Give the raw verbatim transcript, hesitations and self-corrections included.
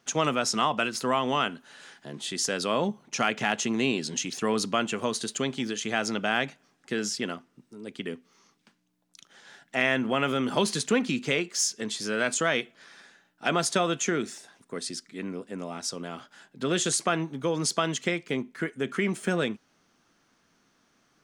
Which one of us? And I'll bet it's the wrong one. And she says, oh, try catching these. And she throws a bunch of Hostess Twinkies that she has in a bag. Because, you know, like you do. And one of them, Hostess Twinkie cakes. And she said, that's right. I must tell the truth. Of course, he's in the, in the lasso now. Delicious spon- golden sponge cake and cre- the cream filling.